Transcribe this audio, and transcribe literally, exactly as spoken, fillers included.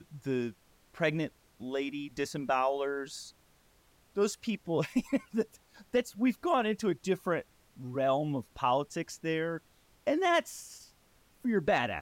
the pregnant lady disembowelers, those people, that's we've gone into a different realm of politics there, and that's for your badass